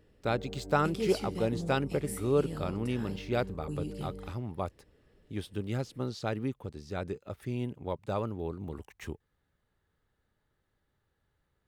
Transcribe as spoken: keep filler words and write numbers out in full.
تاجکستان چھِ افغانستان پٮ۪ٹھ غٲر قونوٗنی منشیات باپتھ اکھ اہم وَتھ یُس دُنیاہَس منٛز ساروِی کھۄتہٕ زِیٛادٕ ٲفین وۄپداوَن وول مُلک چھُ۔